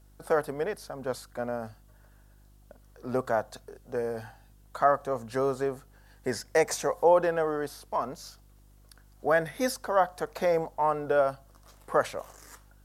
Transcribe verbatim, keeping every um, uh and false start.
thirty minutes, I'm just gonna look at the character of Joseph, his extraordinary response when his character came under pressure.